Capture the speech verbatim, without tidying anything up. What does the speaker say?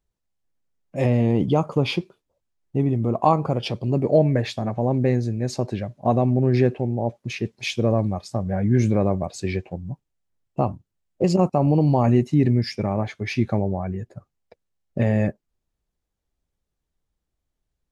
Ee, yaklaşık ne bileyim böyle Ankara çapında bir on beş tane falan benzinliğe satacağım. Adam bunun jetonunu altmış yetmiş liradan verse tamam ya yüz liradan verse jetonunu. Tamam. E zaten bunun maliyeti yirmi üç lira araç başı yıkama maliyeti. Ee,